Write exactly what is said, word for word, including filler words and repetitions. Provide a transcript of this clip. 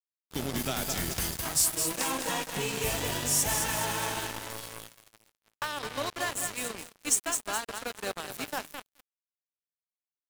Comunidade. Pastoral da Criança. Alô Brasil, está para o programa Viva